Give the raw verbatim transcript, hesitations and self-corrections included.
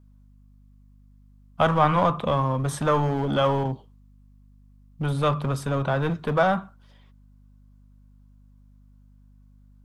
اربع نقط اه، بس لو لو بالظبط، بس لو تعادلت بقى.